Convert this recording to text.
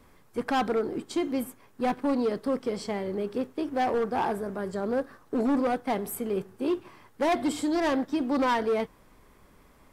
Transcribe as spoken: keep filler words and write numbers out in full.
Dekabrın üçü biz Yaponiya Tokyo şəhərinə getdik və orada Azərbaycanı uğurla təmsil etdik və düşünürəm ki, bu nailiyyət